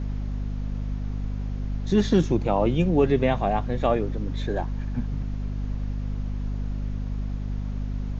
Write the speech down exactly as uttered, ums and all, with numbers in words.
芝士薯条，英国这边好像很少有这么吃的。